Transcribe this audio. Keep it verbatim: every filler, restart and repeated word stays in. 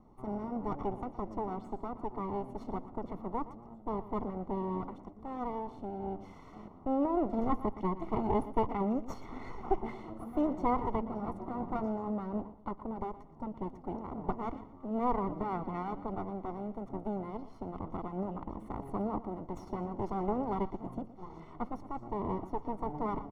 Semnând exact aceeași situație care este și la tot ce a făcut, forme de așteptare și nu vine să cred că este aici. Sincer, recunosc că încă nu m-am acomodat complet cu ea, dar nerăbdarea, când avem venit într-o vineri și nerăbdarea nu m-a lăsat să nu o punem pe scenă deja luni la repetitiv, a fost foarte surprinzător